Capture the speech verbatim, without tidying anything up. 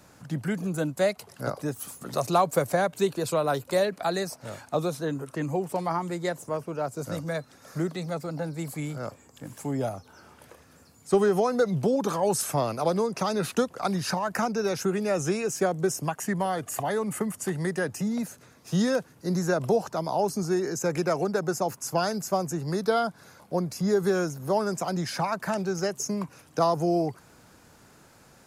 Die Blüten sind weg, ja. das, das Laub verfärbt sich, ist schon leicht gelb, alles. Ja. Also den, den Hochsommer haben wir jetzt, weißt du, das ist ja. nicht mehr, blüht nicht mehr so intensiv wie ja. im Frühjahr. So, wir wollen mit dem Boot rausfahren, aber nur ein kleines Stück an die Scharkante. Der Schweriner See ist ja bis maximal zweiundfünfzig Meter tief. Hier in dieser Bucht am Außensee ist er, geht er runter bis auf zweiundzwanzig Meter. Und hier, wir wollen uns an die Scharkante setzen, da wo